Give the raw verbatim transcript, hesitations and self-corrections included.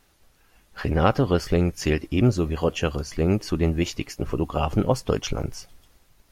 Renate Rössling zählt ebenso wie Roger Rössling zu den wichtigsten Fotografen Ostdeutschlands.